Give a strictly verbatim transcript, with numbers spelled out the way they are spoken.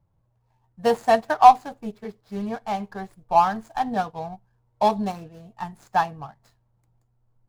The center also features junior anchors Barnes and Noble, Old Navy, and Stein Mart.